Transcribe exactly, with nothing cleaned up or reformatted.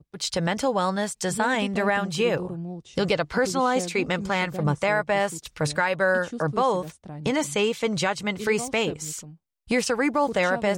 approach to mental wellness designed around you. You'll get a personalized treatment plan from a therapist, prescriber, or both in a safe and judgment-free space. Your Cerebral therapist